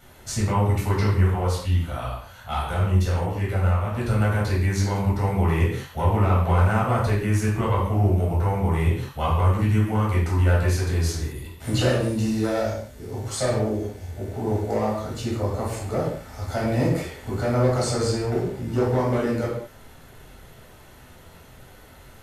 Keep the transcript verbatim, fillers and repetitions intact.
Simbawo kifo ky'omumyuka wa sipiika agambye nti abawotekana abadde tannakategeezebwa mu butongole wabula bw'anaaba ategeezeddwa bakulu mu butongole wakwanjulira eggwanga ettu lyateeseteese. Nkyalindirira okusalawo okulu okwa kakiiko akafuga akanek bwe kanaba kasazeewo ijja kwambalenga